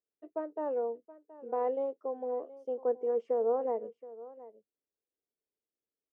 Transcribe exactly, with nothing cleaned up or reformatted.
El pantalón vale como cincuenta y ocho dólares.